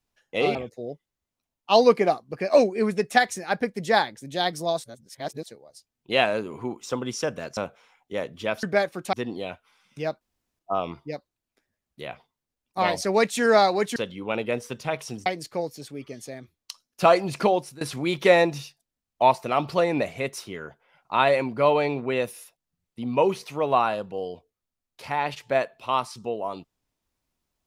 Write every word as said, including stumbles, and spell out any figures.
Hey. I have a pool. I'll look it up because oh, it was the Texans. I picked the Jags. The Jags lost. That's, that's what it was. Yeah, who somebody said that. Uh, yeah, Jeff bet for t- didn't. Yeah. Yep. Um. Yep. Yeah. All well, right. So what's your uh, what's your said you went against the Texans? Titans Colts this weekend, Sam. Titans Colts this weekend. Austin, I'm playing the hits here. I am going with the most reliable cash bet possible on